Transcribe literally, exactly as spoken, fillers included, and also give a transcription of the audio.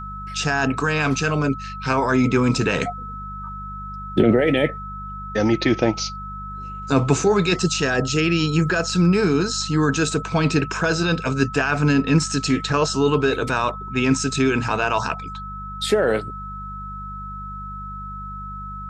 Chad, Graham, gentlemen, how are you doing today? Doing great, Nick. Yeah, me too, thanks. Uh, before we get to Chad, J D, you've got some news. You were just appointed president of the Davenant Institute. Tell us a little bit about the Institute and how that all happened. Sure.